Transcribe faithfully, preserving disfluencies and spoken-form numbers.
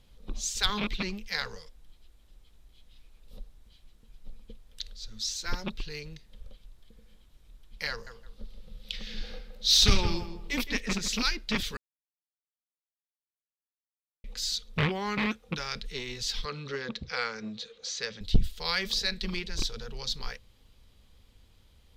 sampling error. So sampling error. So if there is a slight difference, one that is one hundred seventy-five centimeters, so that was my